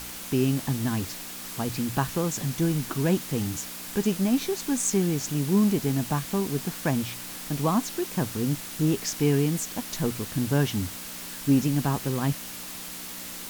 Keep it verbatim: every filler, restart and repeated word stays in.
being a knight, fighting battles and doing great things. But Ignatius was seriously wounded in a battle with the French, and whilst recovering he experienced a total conversion. Reading about the life